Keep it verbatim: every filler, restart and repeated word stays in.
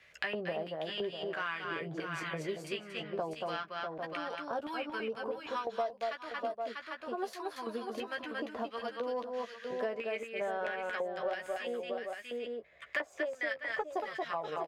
ꯑꯩꯒꯤ ꯀꯥꯔꯒꯤ ꯏꯟꯖꯤꯟꯁꯤꯡ ꯇꯧꯕ ꯑꯗꯨ ꯑꯔꯣꯏꯕ ꯃꯤꯀꯨꯞ ꯐꯥꯎꯕ ꯊꯥꯗꯣꯛꯈꯤ ꯑꯃꯁꯨꯡ ꯍꯧꯖꯤꯛꯇꯤ ꯃꯗꯨꯒꯤ ꯊꯕꯛ ꯑꯗꯨ ꯒꯔꯦꯖꯅ ꯇꯧꯕ ꯑꯁꯤ ꯇꯁꯦꯡꯅ ꯇꯨꯀꯠꯆꯕ ꯐꯥꯎꯏ꯫